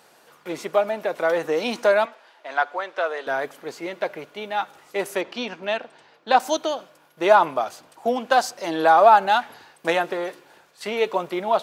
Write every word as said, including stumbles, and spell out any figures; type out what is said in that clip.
principalmente a través de Instagram, en la cuenta de la expresidenta Cristina F. Kirchner, la foto de ambas, juntas en La Habana, mediante, sigue, continúa